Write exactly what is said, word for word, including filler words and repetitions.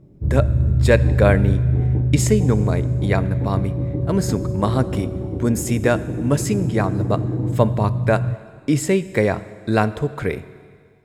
ꯗ ꯖꯠꯒꯥꯔꯅꯤ ꯏꯁꯩ ꯅꯣꯡꯃꯥꯏ ꯌꯥꯝꯅ ꯄꯥꯝꯃꯤ ꯑꯃꯁꯨꯡ ꯃꯍꯥꯛꯀꯤ ꯄꯨꯟꯁꯤꯗ ꯃꯁꯤꯡ ꯌꯥꯝꯂꯕ ꯐꯝꯄꯥꯛꯇ ꯏꯁꯩ ꯀꯌꯥ ꯂꯥꯟꯊꯣꯛꯈ꯭ꯔꯦ꯫